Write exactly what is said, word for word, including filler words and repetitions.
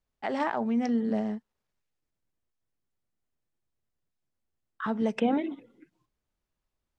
قالها او مين ال عبلة كامل.